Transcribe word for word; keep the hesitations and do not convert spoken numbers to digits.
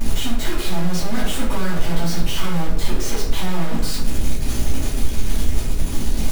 She took him as much for granted as a child takes its parents.